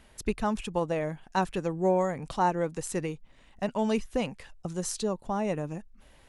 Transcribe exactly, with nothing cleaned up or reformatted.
Let's be comfortable there after the roar and clatter of the city, and only think of the still quiet of it.